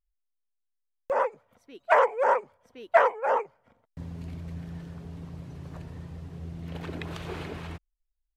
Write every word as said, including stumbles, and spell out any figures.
Speak. Speak.